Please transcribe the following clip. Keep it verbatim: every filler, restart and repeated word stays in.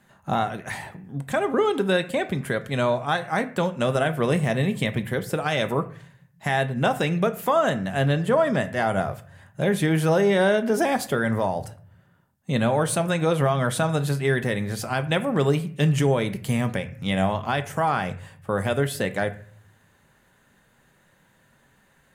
uh, kind of ruined the camping trip. You know, I, I don't know that I've really had any camping trips that I ever had nothing but fun and enjoyment out of. There's usually a disaster involved, you know, or something goes wrong or something's just irritating. Just I've never really enjoyed camping. You know, I try for Heather's sake. I